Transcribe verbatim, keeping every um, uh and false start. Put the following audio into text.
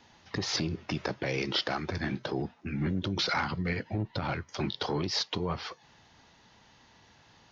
Das sind die dabei entstandenen toten Mündungsarme unterhalb von Troisdorf.